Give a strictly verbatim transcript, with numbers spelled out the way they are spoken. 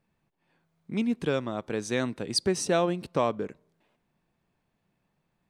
Minitrama apresenta especial Inktober.